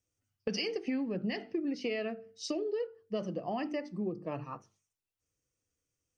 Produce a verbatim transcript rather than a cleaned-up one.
It ynterview wurdt net publisearre sûnder dat er de eintekst goedkard hat.